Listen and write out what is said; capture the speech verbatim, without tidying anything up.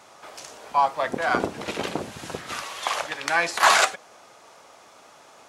hawk like that. Get a nice